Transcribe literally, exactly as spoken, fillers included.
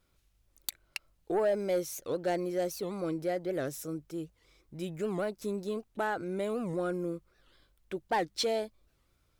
O M S, Organisation Mondiale de la Santé, di Juma Chinjin pa men mwanu, tu pa che